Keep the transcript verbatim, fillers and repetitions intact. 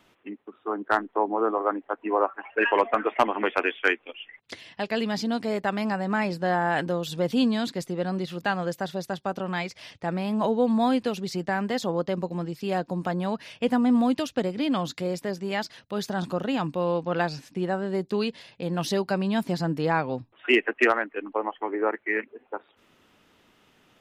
incluso en canto ao modelo organizativo da gesta, e, polo tanto, estamos moi satisfeitos. Alcalde, imagino que tamén, ademais da, dos veciños que estiveron disfrutando destas festas patronais, tamén houbo moitos visitantes, houbo tempo, como dicía, acompañou, e tamén moitos peregrinos que estes días pois transcorrían po, pola cidade de Tui eh, no seu camiño hacia Santiago. Sí, efectivamente, non podemos olvidar que estas